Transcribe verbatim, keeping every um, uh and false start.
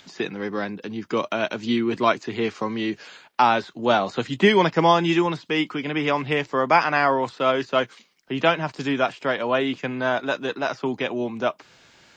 sit in the river end, and you've got uh, a view we'd like to hear from you as well. So if you do want to come on, you do want to speak, we're going to be on here for about an hour or so. So you don't have to do that straight away. You can uh, let the, let us all get warmed up